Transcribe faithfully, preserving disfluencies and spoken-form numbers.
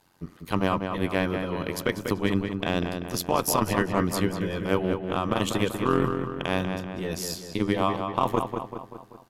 coming up in a game that they were expected to win, and despite some hairy moments here and there, they will uh, manage to get through, and yes, here we are, halfway.